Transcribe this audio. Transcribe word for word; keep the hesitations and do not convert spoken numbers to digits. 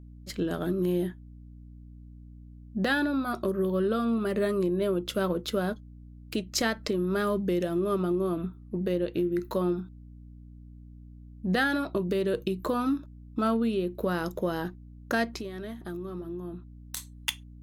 loka angea. Dano ma oruko long ma rangine ocwak ocwak ki cati ma obedo angom angom obedo i wi kom. Dano obedo i kom ma wiye kwar kwar ka tyene angom angom.